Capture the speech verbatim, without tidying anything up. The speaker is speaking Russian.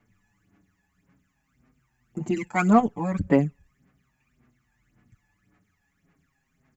Телеканал орт.